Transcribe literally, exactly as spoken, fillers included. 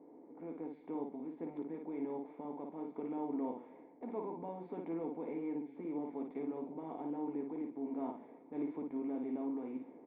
Krugersdorp ubisemngciphekweni wokufakwa phantsi kolawulo emva kokuba usodolophu A N C wavotelwa ukuba alawule kweli bhunga lalifudula lilawulwa yi